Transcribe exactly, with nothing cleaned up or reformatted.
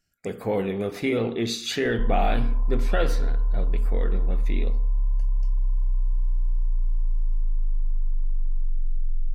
The Court of Appeal is chaired by the President of the Court of Appeal.